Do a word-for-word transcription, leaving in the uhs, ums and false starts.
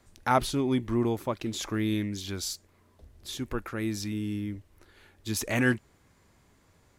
absolutely brutal fucking screams, just super crazy, just energy.